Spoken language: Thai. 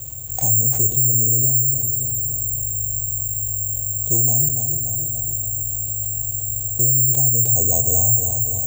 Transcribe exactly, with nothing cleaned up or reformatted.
อ่านหนังสือพิมพ์มันมีหรือยังรู้ไหมเรื่องนั้นกลายเป็นข่าวใหญ่ไปแล้ว